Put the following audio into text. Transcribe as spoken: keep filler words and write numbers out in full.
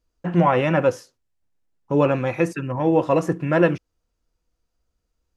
معينه بس. هو لما يحس ان هو خلاص اتملى، مش